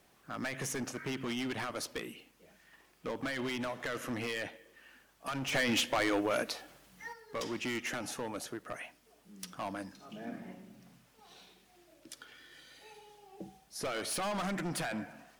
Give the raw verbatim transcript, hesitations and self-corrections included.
Uh, make us into the people you would have us be. Lord, may we not go from here unchanged by your word, but would you transform us, we pray. Amen. Amen. So, Psalm one hundred ten.